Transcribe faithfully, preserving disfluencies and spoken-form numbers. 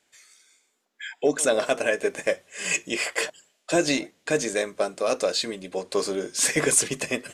奥さんが働いてて、いうか、家事、家事全般と、あとは趣味に没頭する生活みたいな。